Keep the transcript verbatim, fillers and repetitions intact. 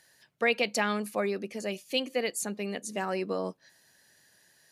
break it down for you because I think that it's something that's valuable